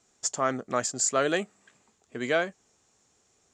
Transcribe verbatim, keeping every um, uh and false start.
This time nice and slowly. Here we go.